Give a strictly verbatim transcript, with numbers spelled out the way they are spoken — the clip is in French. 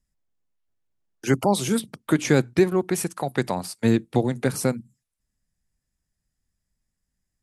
Je pense juste que tu as développé cette compétence, mais pour une personne,